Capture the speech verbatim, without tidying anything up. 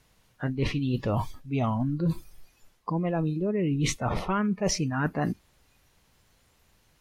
ha definito Beyond come la migliore rivista fantasy nata